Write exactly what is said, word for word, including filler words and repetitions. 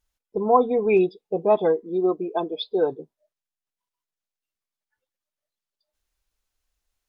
The more you read, the better you will be understood.